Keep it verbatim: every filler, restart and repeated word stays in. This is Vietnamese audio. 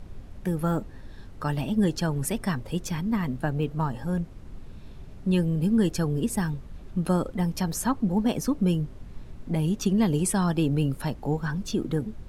Từ vợ, có lẽ người chồng sẽ cảm thấy chán nản và mệt mỏi hơn. Nhưng nếu người chồng nghĩ rằng vợ đang chăm sóc bố mẹ giúp mình, đấy chính là lý do để mình phải cố gắng chịu đựng.